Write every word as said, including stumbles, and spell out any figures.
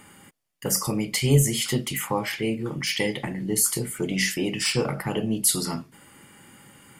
Das Komitee sichtet die Vorschläge und stellt eine Liste für die Schwedische Akademie zusammen.